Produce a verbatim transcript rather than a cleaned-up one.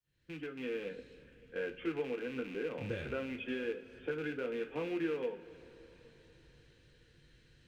경에 출범을 했는데요. 네. 그 당시에 새누리당의 황우려